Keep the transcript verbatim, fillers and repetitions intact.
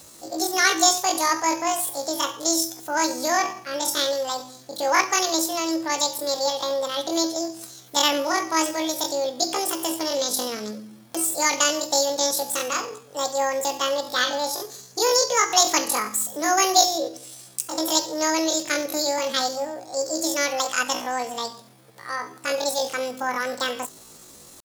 It is not just for job purpose, it is at least for your understanding. Like if you work on a machine learning projects in a real time, then ultimately there are more possibilities that you will become successful in machine learning. Once you are done with the internships and all, like you once you are done with graduation, you need to apply for jobs. No one will, I can say like no one will come to you and hire you. It, it is not like other roles, like uh, companies will come for on campus